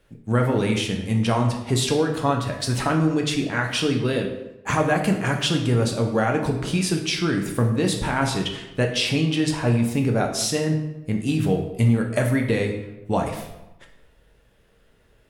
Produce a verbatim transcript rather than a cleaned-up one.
revelation in John's historic context, the time in which he actually lived, how that can actually give us a radical piece of truth from this passage that changes how you think about sin and evil in your everyday life.